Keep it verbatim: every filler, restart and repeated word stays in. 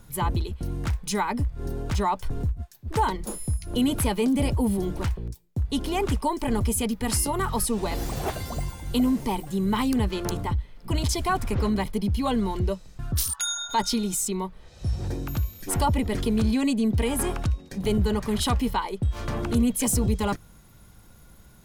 utilizzabili. Drag, drop, done. Inizia a vendere ovunque. I clienti comprano che sia di persona o sul web. E non perdi mai una vendita, con il checkout che converte di più al mondo. Facilissimo. Scopri perché milioni di imprese vendono con Shopify. Inizia subito la